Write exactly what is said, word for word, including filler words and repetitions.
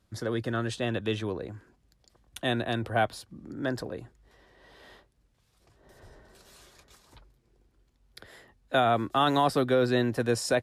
so that we can understand it visually and, and perhaps mentally. Um, Ang also goes into this second